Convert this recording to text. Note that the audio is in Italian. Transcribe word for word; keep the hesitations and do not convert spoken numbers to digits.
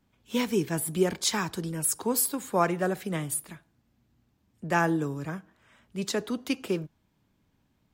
e aveva sbirciato di nascosto fuori dalla finestra. Da allora dice a tutti che